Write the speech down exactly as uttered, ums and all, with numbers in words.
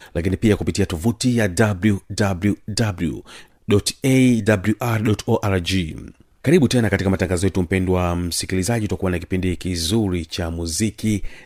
lakini pia kupitia tovuti ya double-u double-u double-u dot a w r dot org. Karibu tena katika matangazo yetu mpendwa msikilizaji, tutakuwa na kipindi kizuri cha muziki